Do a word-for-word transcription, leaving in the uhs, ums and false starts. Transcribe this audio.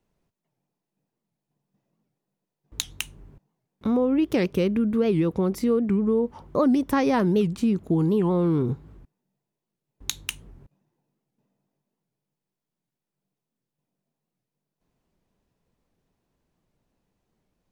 Mo rí kẹ̀kẹ́ dúdú ẹyọ kan tí ó dúró, ó ní táyà méjì, kò ní ọrùn.